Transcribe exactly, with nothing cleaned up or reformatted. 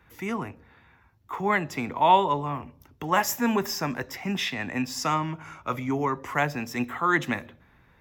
feeling, quarantined, all alone. Bless them with some attention and some of your presence, encouragement,